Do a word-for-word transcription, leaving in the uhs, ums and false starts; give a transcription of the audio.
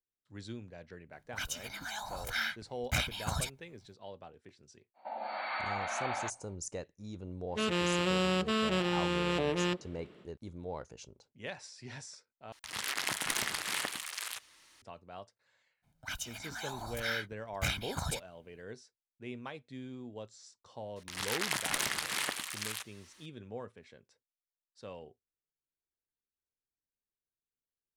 resume that journey back down, right? So this whole up and down button thing is just all about efficiency. Now, some systems get even more sophisticated with their algorithms to make it even more efficient. Yes, yes. Uh, talked about in systems where there are multiple elevators, they might do what's called load balancing to make things even more efficient. So